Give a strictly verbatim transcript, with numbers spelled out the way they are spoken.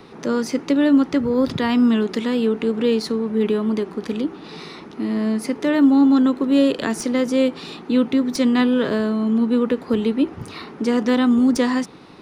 तो सेतेबेले मते बहुत टाइम मिलूला यूट्यूब रे सब वीडियो मु देखुली सेतेबेले मो मन को भी आसिला जे यूट्यूब चैनल मु भी गोटे खोलिबी जहा द्वारा मु जहा